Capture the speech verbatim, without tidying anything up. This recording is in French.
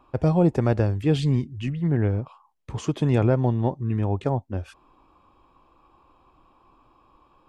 La parole est à Madame Virginie Duby-Muller, pour soutenir l'amendement numéro quarante-neuf.